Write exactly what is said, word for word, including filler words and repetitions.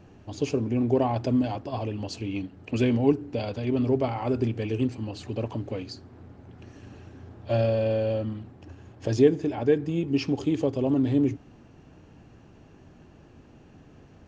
خمستاشر مليون جرعة تم إعطائها للمصريين، وزي ما قلت ده تقريبا ربع عدد البالغين في مصر، وده رقم كويس. فزيادة الأعداد دي مش مخيفة طالما إن هي مش